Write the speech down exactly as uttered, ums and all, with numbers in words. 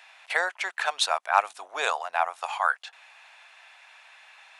Character comes up out of the will and out of the heart.